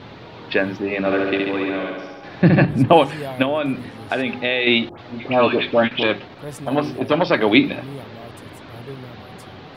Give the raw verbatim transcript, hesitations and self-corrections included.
Gen Z and other people, you know, it's no one, no one, I think, A, you can have a good friendship, almost, it's almost like a weakness.